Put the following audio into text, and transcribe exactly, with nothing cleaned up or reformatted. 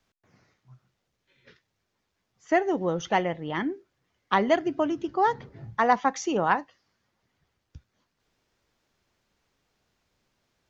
Zer dugu Euskal Herrian? Alderdi politikoak ala fakzioak?